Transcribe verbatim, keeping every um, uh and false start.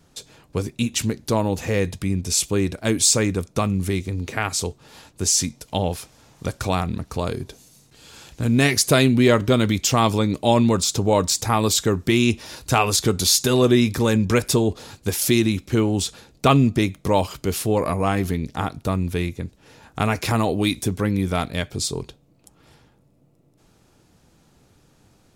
with each MacDonald head being displayed outside of Dunvegan Castle, the seat of the Clan MacLeod. Now, next time we are going to be travelling onwards towards Talisker Bay, Talisker Distillery, Glenbrittle, the Fairy Pools, Dunbaigbroch before arriving at Dunvegan. And I cannot wait to bring you that episode.